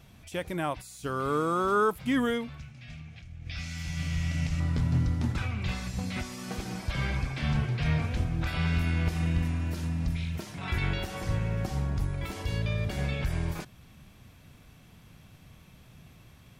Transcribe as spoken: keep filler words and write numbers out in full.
checking out Surf Guru.